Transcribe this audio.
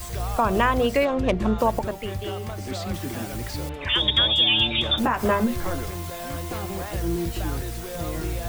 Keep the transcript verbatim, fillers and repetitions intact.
ก่อนหน้านี้ก็ยังเห็นทำตัวปกติดีแบบนั้น